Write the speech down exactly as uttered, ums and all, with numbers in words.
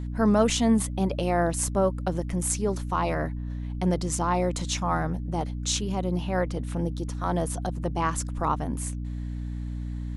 Her motions and air spoke of the concealed fire and the desire to charm that she had inherited from the gitanas of the Basque province.